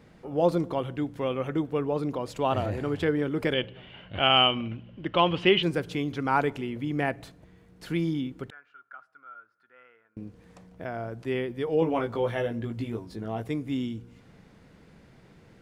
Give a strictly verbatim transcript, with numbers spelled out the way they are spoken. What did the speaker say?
wasn't called Hadoop World, or Hadoop World wasn't called Strata, you know, whichever you look at it. Um, the conversations have changed dramatically. We met three potential customers today, and uh, they, they all want to go ahead and do deals. You know, I think the